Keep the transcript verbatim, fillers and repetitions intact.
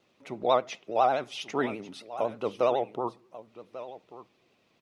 to watch live streams of developer